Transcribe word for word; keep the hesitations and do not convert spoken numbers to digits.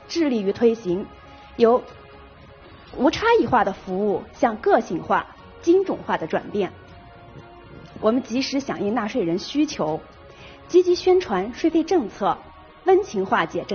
致力于推行由无差异化的服务向个性化、精准化的转变。我们及时响应纳税人需求，积极宣传税费政策，温情化解